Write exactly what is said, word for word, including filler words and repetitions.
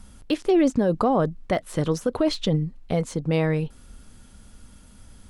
"If there is no God, that settles the question," answered Mary.